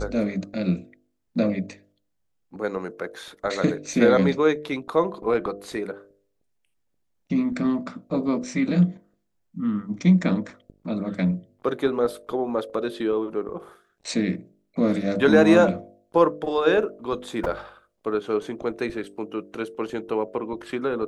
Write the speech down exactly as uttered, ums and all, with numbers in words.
David, al David. Bueno, mi pex, hágale. Sí, ¿Ser hágale. amigo de King Kong o de Godzilla? King Kong o Godzilla. Mm, King Kong, más bacán. Porque es más, como más parecido a uno, ¿no? Sí, podría Yo le como haría hablar. por poder Godzilla. Por eso cincuenta y seis punto tres por ciento va por Godzilla y el